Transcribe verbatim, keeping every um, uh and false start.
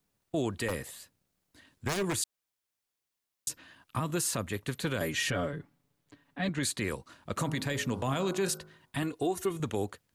or death. Their responses are the subject of today's show. Andrew Steele, a computational biologist and author of the book